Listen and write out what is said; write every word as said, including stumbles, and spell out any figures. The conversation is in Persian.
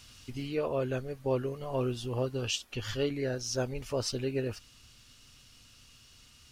یه عالمه بالون آرزوها داشت که خیلی از زمین فاصله گرفته